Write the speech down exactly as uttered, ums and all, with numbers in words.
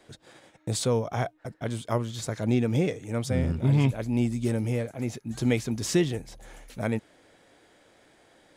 And so I, I just, I was just like, I need him here. You know what I'm saying? Mm-hmm. I, just, I just need to get him here. I need to make some decisions. And I didn't.